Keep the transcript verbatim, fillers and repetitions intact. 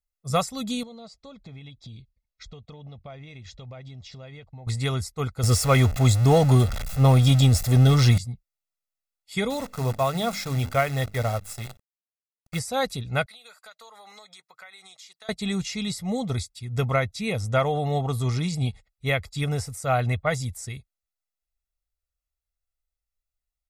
Заслуги его настолько велики, что трудно поверить, чтобы один человек мог сделать столько за свою пусть долгую, но единственную жизнь. Хирург, выполнявший уникальные операции. Писатель, на книгах которого многие поколения читателей учились мудрости, доброте, здоровому образу жизни и активной социальной позиции.